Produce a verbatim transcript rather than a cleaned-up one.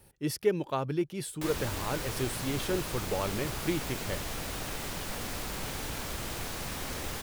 اس کے مقابلے کی صورتحال ایسوسی ایشن فٹ بال میں فری کک ہے۔